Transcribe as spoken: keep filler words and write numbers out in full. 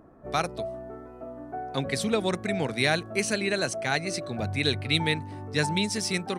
Parto. Aunque su labor primordial es salir a las calles y combatir el crimen, Yasmín se siente